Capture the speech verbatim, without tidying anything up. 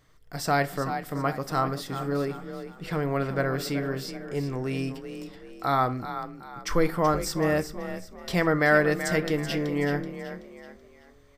aside from, aside from Michael Thomas, who's really becoming one of the better receivers in the league. Um, Traquan Smith, Cameron Meredith, Ted Ginn Junior